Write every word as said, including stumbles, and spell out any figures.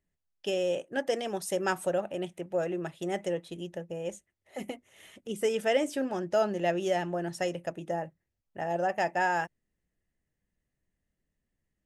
que no tenemos semáforo en este pueblo, imagínate lo chiquito que es, y se diferencia un montón de la vida en Buenos Aires capital. La verdad que acá